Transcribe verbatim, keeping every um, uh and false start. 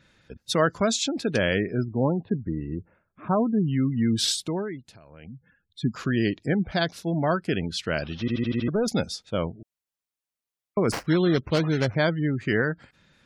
So our question today is going to be, how do you use storytelling to create impactful marketing strategy to your business? So oh, it's really a pleasure to have you here.